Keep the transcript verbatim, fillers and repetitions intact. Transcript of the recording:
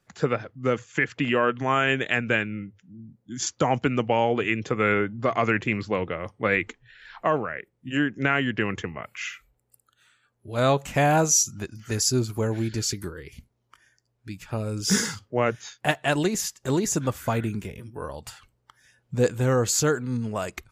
to the the fifty yard line and then stomping the ball into the the other team's logo. Like, all right, you're now you're doing too much. Well, Kaz, th- this is where we disagree, because what at, at least at least in the fighting game world, that there are certain like